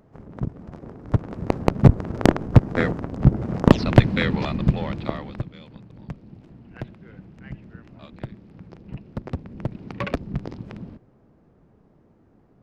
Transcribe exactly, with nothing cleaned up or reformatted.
Something favorable on the floor. Tar was available at the moment. That's good. Thank you very much. Okay.